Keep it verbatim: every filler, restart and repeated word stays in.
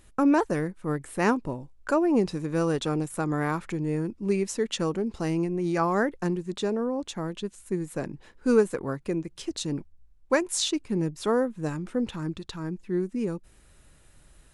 A mother, for example, going into the village on a summer afternoon, leaves her children playing in the yard under the general charge of Susan, who is at work in the kitchen, whence she can observe them from time to time through the open